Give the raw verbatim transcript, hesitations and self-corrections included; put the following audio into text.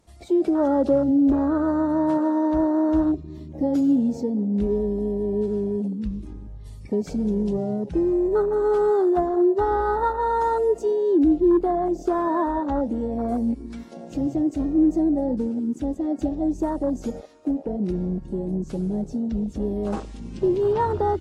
许多的梦可以省略，可是我不能忘记你的笑脸。想想长长的路，踩踩脚下的鞋，不管明天什么季节，一样的